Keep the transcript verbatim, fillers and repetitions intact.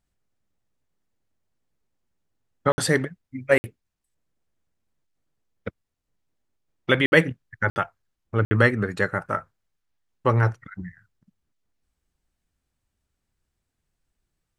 Kalau saya bilang lebih baik, lebih baik dari Jakarta, lebih baik dari Jakarta pengaturannya.